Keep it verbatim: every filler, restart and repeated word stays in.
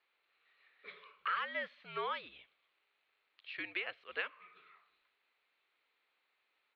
Alles neu. Schön wär's, oder?